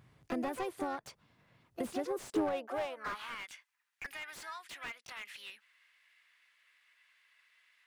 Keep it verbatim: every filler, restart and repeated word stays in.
And as I thought, this little story grew in my head, and I resolved to write it down for you.